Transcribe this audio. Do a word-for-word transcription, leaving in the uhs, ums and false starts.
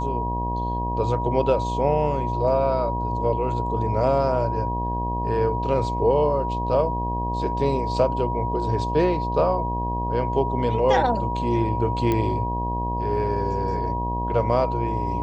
das acomodações lá, dos valores da culinária, é, o transporte e tal. Você tem, sabe de alguma coisa a respeito e tal? É um pouco menor Então, do que, do que é, Gramado e